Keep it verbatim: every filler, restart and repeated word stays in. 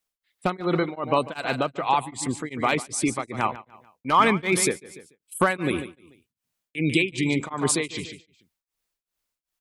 Tell me a little bit more about that. I'd love to offer you some free advice to see if I can help. Non-invasive, friendly, engaging in conversation.